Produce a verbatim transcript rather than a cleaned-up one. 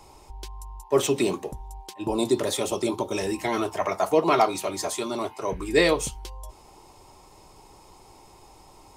por su tiempo, el bonito y precioso tiempo que le dedican a nuestra plataforma, a la visualización de nuestros videos.